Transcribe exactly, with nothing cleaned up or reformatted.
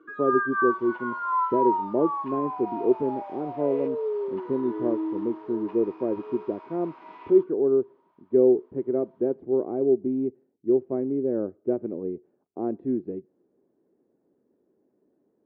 Private group location. That is March ninth. They'll be open on Harlem and Tinley Park, so make sure you go to private group dot com, place your order, go pick it up. That's where I will be. You'll find me there, definitely, on Tuesday.